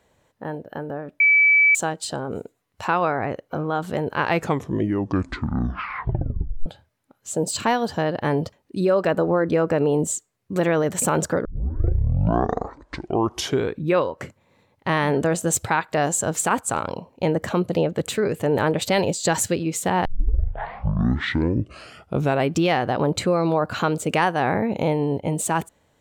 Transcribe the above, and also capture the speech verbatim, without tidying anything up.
and and they're such um power. I, I love, and I, I come from a yoga tradition since childhood, and yoga, the word yoga means literally the Sanskrit or to yoke. And there's this practice of satsang in the company of the truth, and the understanding is just what you said of that idea that when two or more come together in in sat,